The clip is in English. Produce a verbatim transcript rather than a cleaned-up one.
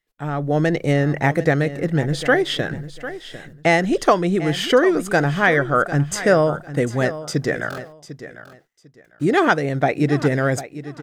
Uh, woman in uh, academic in administration. administration. And he told me he was sure he was going to hire her until they went to dinner. You know how they invite you to dinner as